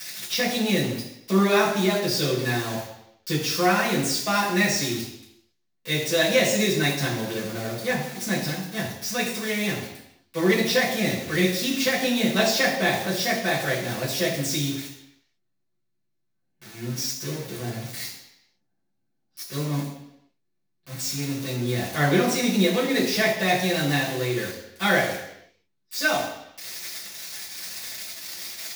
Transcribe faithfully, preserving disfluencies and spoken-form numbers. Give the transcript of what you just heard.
checking in throughout the episode now to try and spot Nessie. It, uh, yes, it is nighttime over there, Bernardo. Yeah, it's nighttime. Yeah, it's like three A M But we're going to check in. We're going to keep checking in. Let's check back. Let's check back right now. Let's check and see. It's still black. Still don't, don't see anything yet. All right, we don't see anything yet. We're going to check back in on that later. All right. So,